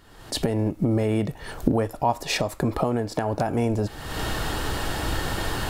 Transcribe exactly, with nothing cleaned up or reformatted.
It's been made with off-the-shelf components. Now what that means is